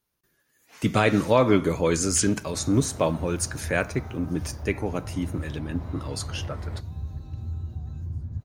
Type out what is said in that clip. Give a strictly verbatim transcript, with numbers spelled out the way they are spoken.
Die beiden Orgelgehäuse sind aus Nussbaumholz gefertigt und mit dekorativen Elementen ausgestattet.